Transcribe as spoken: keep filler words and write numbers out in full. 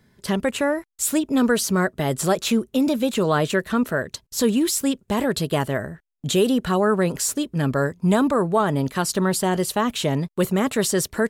Temperature? Sleep Number Smart Beds let you individualize your comfort, so you sleep better together. J D Power ranks Sleep Number number one in customer satisfaction with mattresses purchased